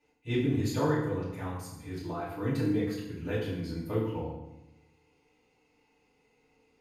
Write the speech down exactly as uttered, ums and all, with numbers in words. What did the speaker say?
Even historical accounts of his life are intermixed with legends and folklore.